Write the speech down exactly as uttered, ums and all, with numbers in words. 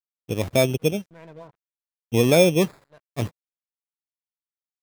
شرحتها قبل كده؟ والله بص